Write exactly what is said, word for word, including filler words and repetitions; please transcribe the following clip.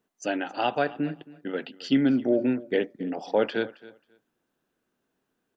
Seine Arbeiten über die Kiemenbogen gelten noch heute.